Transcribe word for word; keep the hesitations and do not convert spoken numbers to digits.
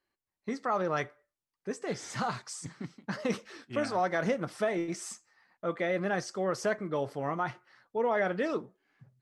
he's probably like, this day sucks. Like, yeah. First of all, I got hit in the face. Okay. And then I score a second goal for him. I, what do I got to do?